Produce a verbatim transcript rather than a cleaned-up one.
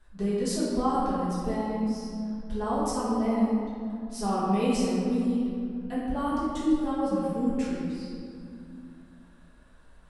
They disembarked on its banks, plowed some land, sowed maize and wheat, and planted two thousand fruit trees.